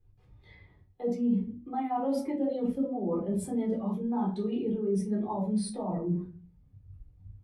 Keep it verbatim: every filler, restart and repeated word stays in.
ydy mae aros gyda ni wrth y môr yn syniad ofnadwy i rywun sydd yn ofn storm.